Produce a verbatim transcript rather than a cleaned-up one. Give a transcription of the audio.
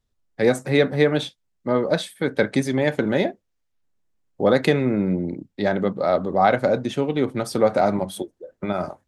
هي هي هي مش ما ببقاش في تركيزي مية في المية، ولكن يعني ببقى ببقى عارف أدي شغلي وفي نفس الوقت قاعد مبسوط. يعني أنا